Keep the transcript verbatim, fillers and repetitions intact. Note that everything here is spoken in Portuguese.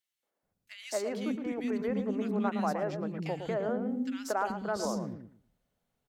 É isso que o primeiro domingo na quaresma de qualquer ano traz para nós.